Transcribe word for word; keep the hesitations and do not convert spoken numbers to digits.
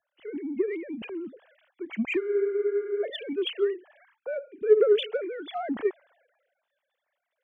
getting, getting into the computer industry, that they better spend their time.